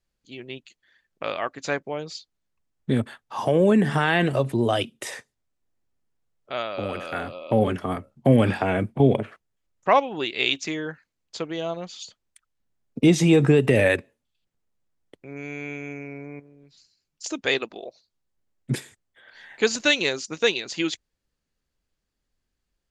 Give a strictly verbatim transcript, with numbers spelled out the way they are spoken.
unique uh, archetype wise. Yeah. Hohenheim of Light. Hohenheim. Uh, Hohenheim. Hohenheim. Hohen. Probably A tier, to be honest. Is he a good dad? Mm, it's debatable. Because the thing is, the thing is, he was